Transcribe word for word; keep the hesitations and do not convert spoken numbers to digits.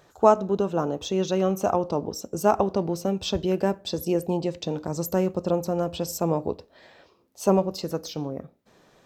Kład budowlany, przyjeżdżający autobus. Za autobusem przebiega przez jezdnię dziewczynka. Zostaje potrącona przez samochód. Samochód się zatrzymuje.